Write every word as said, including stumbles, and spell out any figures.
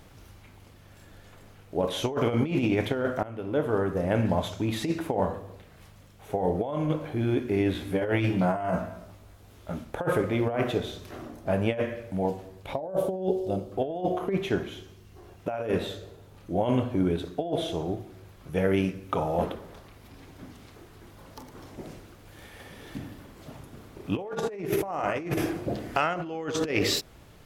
What sort of a mediator and deliverer then must we seek for? For one who is very man and perfectly righteous, and yet more powerful than all creatures. That is, one who is also very God. Lord's Day five and Lord's Day six